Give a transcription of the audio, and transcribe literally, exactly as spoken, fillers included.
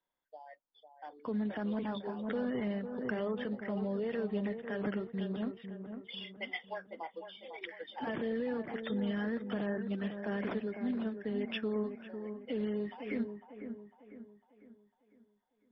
Comenzamos la U P E enfocados en promover el bienestar de los niños, la red de oportunidades para el bienestar de los niños. De hecho, es